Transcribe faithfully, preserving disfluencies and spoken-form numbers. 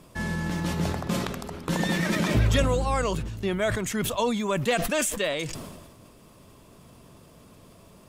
General Arnold, the American troops owe you a debt this day.